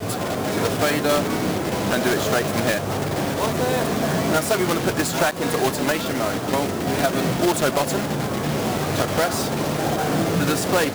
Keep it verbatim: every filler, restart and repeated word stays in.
Do a fader and do it straight from here. Now say we want to put this track into automation mode. Well, we have an auto button, which I press. The display